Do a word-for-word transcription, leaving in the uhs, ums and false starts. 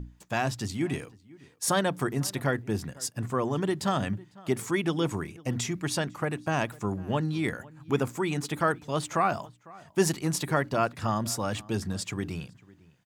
fast as you do. Sign up for Instacart Business, and for a limited time, get free delivery and two percent credit back for one year with a free Instacart Plus trial. Visit instacart dot com slash business to redeem.